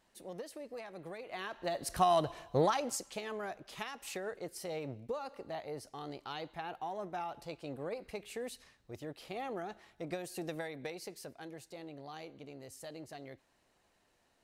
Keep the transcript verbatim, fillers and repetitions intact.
Well, this week we have a great app that's called Lights Camera Capture. It's a book that is on the iPad all about taking great pictures with your camera. It goes through the very basics of understanding light, getting the settings on your